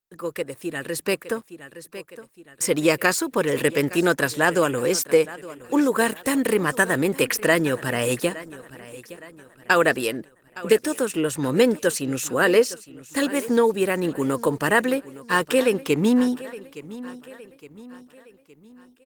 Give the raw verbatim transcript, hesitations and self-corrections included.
¿Algo que decir al respecto? ¿Sería acaso por el repentino traslado al oeste, un lugar tan rematadamente extraño para ella? Ahora bien, de todos los momentos inusuales, tal vez no hubiera ninguno comparable a aquel en que Mimi